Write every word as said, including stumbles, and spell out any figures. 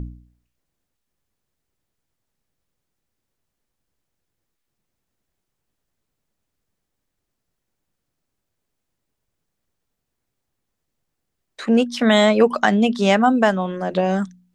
Tunik mi? Yok anne, giyemem ben onları.